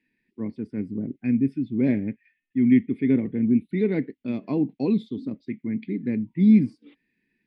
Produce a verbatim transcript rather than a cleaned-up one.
process as well. And this is where you need to figure out, and we'll figure it uh, out also subsequently, that these